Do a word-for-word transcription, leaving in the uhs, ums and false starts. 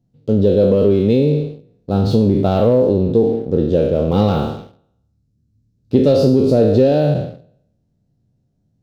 penjaga baru ini langsung ditaruh untuk berjaga malam. Kita sebut saja